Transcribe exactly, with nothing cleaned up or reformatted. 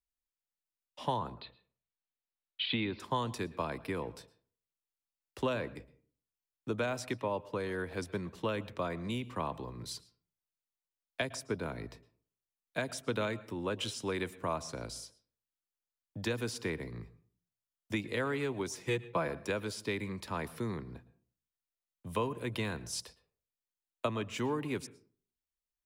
Haunt. She is haunted by guilt. Plague. The basketball player has been plagued by knee problems. Expedite. Expedite the legislative process. Devastating. The area was hit by a devastating typhoon. Vote against. A majority of